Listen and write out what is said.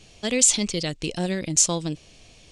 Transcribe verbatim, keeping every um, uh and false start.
Letters hinted at the utter insolvency